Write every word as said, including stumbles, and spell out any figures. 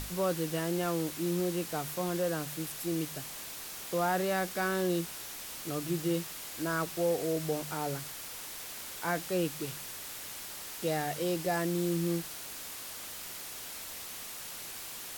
ebe ọdịda anyanwụ ihu dịka four hundred fifty mita, tụgharịa aka nri, nọgide n'akwọ ụgbọ ala aka ekpe ka ị gaa n'ihu.